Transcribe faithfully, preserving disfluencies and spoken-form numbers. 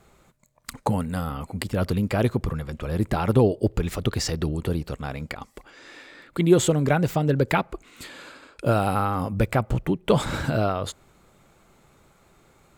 con, uh, con chi ti ha dato l'incarico per un eventuale ritardo o, o per il fatto che sei dovuto ritornare in campo. Quindi io sono un grande fan del backup, uh, backup tutto, uh,